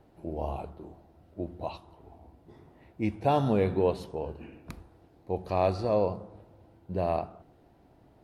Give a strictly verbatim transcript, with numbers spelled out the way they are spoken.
u adu, u paklu. I tamo je Gospod pokazao da